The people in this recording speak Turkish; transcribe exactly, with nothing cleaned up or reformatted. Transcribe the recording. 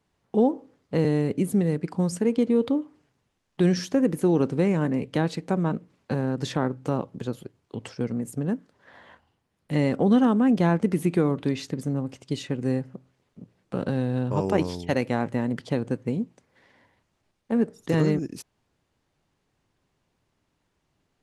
O e, İzmir'e bir konsere geliyordu. Dönüşte de bize uğradı ve yani gerçekten ben e, dışarıda biraz oturuyorum İzmir'in. E, ona rağmen geldi bizi gördü işte bizimle vakit geçirdi. E, hatta Allah iki Allah. kere geldi yani bir kere de değil. Evet yani Yani